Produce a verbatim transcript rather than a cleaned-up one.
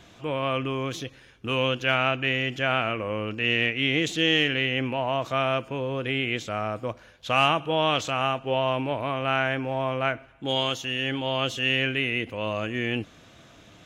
罗卢西卢迦帝迦卢帝伊西里摩诃菩提萨埵萨婆萨婆摩来摩来摩西摩西利陀云